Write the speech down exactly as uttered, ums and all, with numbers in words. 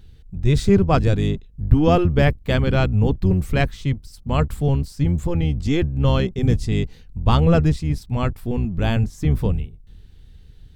দেশের বাজারে dual back ক্যামেরার নতুন ফ্ল্যাগশিপ স্মার্টফোন সিম্ফনি জেড নয় এনেছে বাংলাদেশি স্মার্টফোন ব্র্যান্ড সিম্ফনি।